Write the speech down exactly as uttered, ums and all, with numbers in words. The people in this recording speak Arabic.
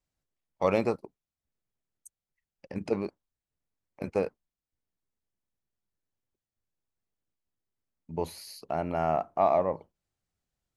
حوار انت انت ب... انت بص، انا اقرب